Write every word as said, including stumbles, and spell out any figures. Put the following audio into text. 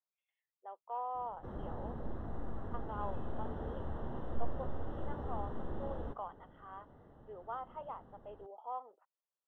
แล้วก็เดี๋ยวทางเราตอนนี้รบกวนพี่นั่งรอสักครู่หนึ่งก่อนนะคะหรือว่าถ้าอยากจะไปดูห้อง